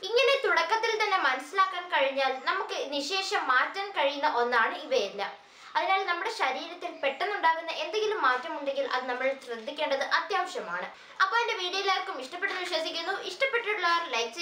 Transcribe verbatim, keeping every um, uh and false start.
ഇങ്ങനെ തുടക്കത്തിൽ തന്നെ മനസ്സിലാക്കാൻ കഴിഞ്ഞാൽ നമുക്ക് നിശേഷം മാറ്റാൻ കഴിയുന്ന ഒന്നാണ് ഇവയെല്ലാം. അതിനാൽ നമ്മുടെ ശരീരത്തിൽ പെട്ടെന്നുണ്ടാകുന്ന എന്തെങ്കിലും മാറ്റമുണ്ടെങ്കിൽ അത് നമ്മൾ ശ്രദ്ധിക്കേണ്ടത് അത്യാവശ്യമാണ്. അപ്പോൾ എൻ്റെ വീഡിയോ എല്ലാവർക്കും ഇഷ്ടപ്പെട്ടെന്ന് വിശ്വസിക്കുന്നു. ഇഷ്ടപ്പെട്ടിട്ടുള്ളവർ ലൈക്ക്